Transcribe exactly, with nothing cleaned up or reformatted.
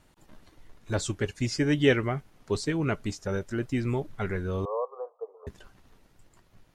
La superficie de hierba posee una pista de atletismo alrededor del perímetro.